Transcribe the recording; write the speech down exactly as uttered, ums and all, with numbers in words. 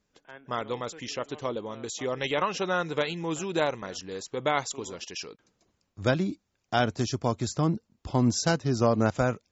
مردم از پیشرفت طالبان بسیار نگران شدند و این موضوع در مجلس به بحث گذاشته شد. ولی ارتش پاکستان پانصد هزار نفر